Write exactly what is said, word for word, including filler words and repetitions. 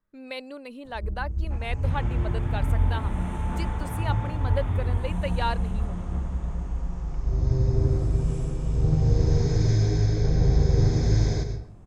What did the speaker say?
ਮੈਨੂੰ ਨਹੀਂ ਲੱਗਦਾ ਕਿ ਮੈਂ ਤੁਹਾਡੀ ਮਦਦ ਕਰ ਸਕਦਾ ਹਾਂ ਜੇ ਤੁਸੀਂ ਆਪਣੀ ਮਦਦ ਕਰਨ ਲਈ ਤਿਆਰ ਨਹੀਂ ਹੋ।